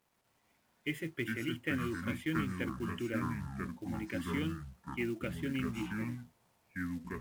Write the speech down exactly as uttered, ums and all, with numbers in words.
Es especialista en educación intercultural, comunicación y educación indígena.